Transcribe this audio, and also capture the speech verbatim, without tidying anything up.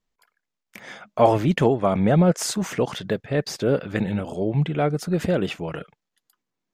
Orvieto war mehrmals Zuflucht der Päpste, wenn in Rom die Lage zu gefährlich wurde.